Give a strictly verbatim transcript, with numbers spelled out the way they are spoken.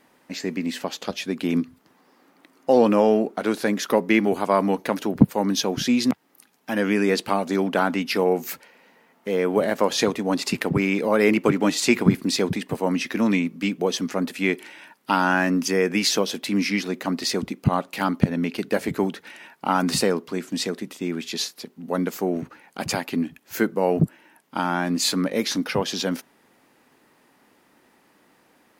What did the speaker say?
Nicely been his first touch of the game. All in all, I don't think Scott Bain will have a more comfortable performance all season, and it really is part of the old adage of uh, whatever Celtic want to take away, or anybody wants to take away from Celtic's performance, you can only beat what's in front of you, and uh, these sorts of teams usually come to Celtic Park, camp in and make it difficult, and the style of play from Celtic today was just wonderful, attacking football and some excellent crosses in.